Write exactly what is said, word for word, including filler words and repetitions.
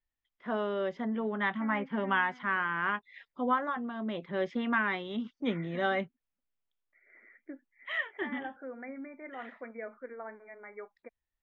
เธอฉันรู้นะทำใช่ไมเธอใช่มาช้าเพราะว่าลอนเมอร์เมดเธอใช่ไหมอย่างนี้เลย ใช่แล้วคือไม่ไม่ได้รอนคนเดียวคือรอนกันมายกแก๊ง